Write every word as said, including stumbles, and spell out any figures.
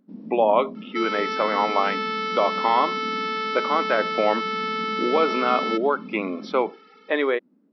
blog, Q and A selling online dot com, the contact form was not working. So anyway,